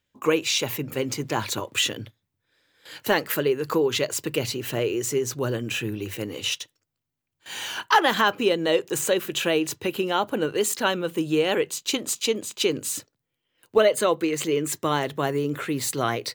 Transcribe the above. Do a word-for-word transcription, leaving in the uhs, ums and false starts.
Great chef invented that option. Thankfully, the courgette spaghetti phase is well and truly finished. On a happier note, the sofa trade's picking up, and at this time of the year, it's chintz, chintz, chintz. Well, it's obviously inspired by the increased light,